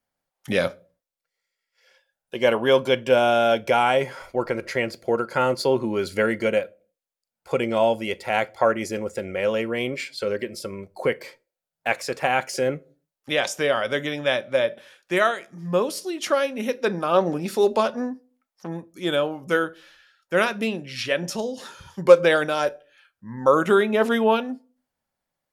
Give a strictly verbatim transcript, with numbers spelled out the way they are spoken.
Yeah. They got a real good uh, guy working the transporter console who is very good at putting all the attack parties in within melee range. So they're getting some quick X attacks in. Yes, they are. They're getting that, that they are mostly trying to hit the non-lethal button. From, you know, they're, they're not being gentle, but they're not murdering everyone.